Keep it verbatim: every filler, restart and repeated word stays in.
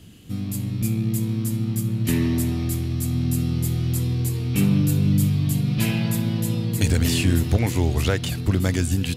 Mesdames, Messieurs, bonjour. Jacques pour le magazine du